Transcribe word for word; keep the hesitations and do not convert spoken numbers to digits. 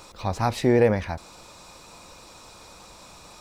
ขอทราบชื่อได้ไหมครับ